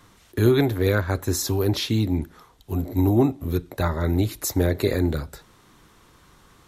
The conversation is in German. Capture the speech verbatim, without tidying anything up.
Irgendwer hat es so entschieden, und nun wird daran nichts mehr geändert.